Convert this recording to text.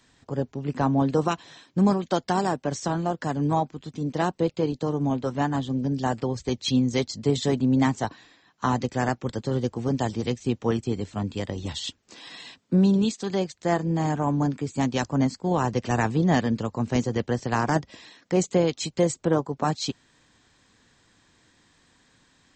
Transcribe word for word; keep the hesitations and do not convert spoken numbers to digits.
cu Republica Moldova. Numărul total al persoanelor care nu au putut intra pe teritoriul moldovean ajungând la două sute cincizeci de joi dimineața, a declarat purtătorul de cuvânt al Direcției Poliției de Frontieră Iași. Ministrul de Externe român Cristian Diaconescu a declarat vineri într-o conferință de presă la Arad că este, citesc, preocupat și